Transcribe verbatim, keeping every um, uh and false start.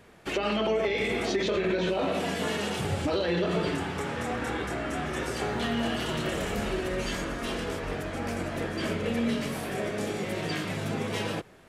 Trunk number eight, six of request one. Mazal ahi jo.